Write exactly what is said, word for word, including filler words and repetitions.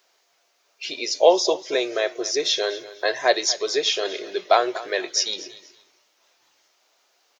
He is also playing my position and had his position in the Bank Melli team.